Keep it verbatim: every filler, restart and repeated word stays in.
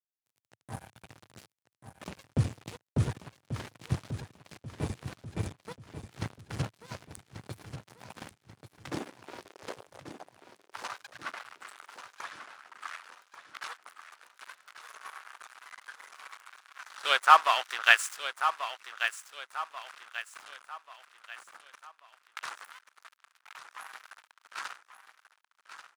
So, jetzt haben wir auch den Rest. So, jetzt haben wir auch den Rest. So, jetzt haben wir auch den Rest. So, jetzt haben wir auch den Rest. So, jetzt haben wir auch den Rest.